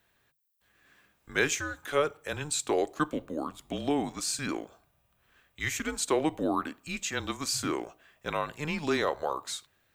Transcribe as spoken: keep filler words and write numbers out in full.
Measure, cut, and install cripple boards below the sill. You should install a board at each end of the sill and on any layout marks